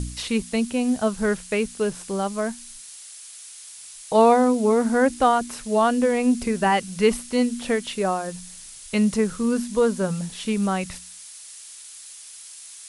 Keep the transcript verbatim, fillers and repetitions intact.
she thinking of her faithless lover? Or were her thoughts wandering to that distant churchyard, into whose bosom she might